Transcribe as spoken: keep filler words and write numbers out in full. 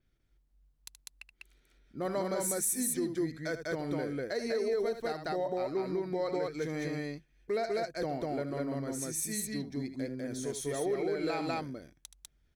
Nɔnɔme si dzogoe etɔ̃ le eye woƒe tagbɔ alo nugbɔ le tsyɔ̃e kple etɔ̃ le nɔnɔme si dzogoe ene susɔeawo le la me.